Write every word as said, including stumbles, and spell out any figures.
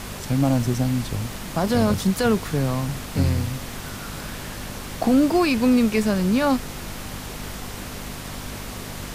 살만한 세상이죠. 맞아요. 네. 진짜로 그래요. 네. 음. 공구이공님께서는요.